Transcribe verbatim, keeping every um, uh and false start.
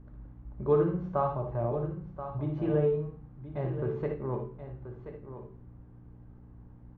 Golden Star Hotel, Golden Star Beatty Lane, and Pesek Road.